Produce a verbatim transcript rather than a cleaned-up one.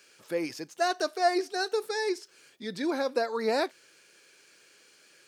face. It's not the face, not the face. You do have that react.